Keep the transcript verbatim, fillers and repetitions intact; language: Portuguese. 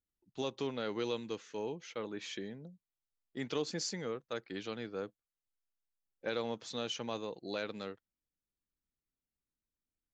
Platoon é Willem Dafoe, Charlie Sheen. Entrou, sim senhor, está aqui, Johnny Depp. Era uma personagem chamada Lerner.